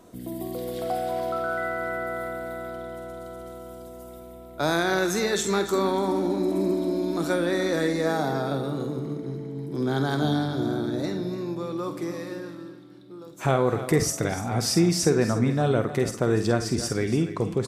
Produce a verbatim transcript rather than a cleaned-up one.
אז יש מקום אחרי היער, נה נה נה, אין בו לא כאב. A orquestra, así se denomina la orquesta de jazz israelí compuesta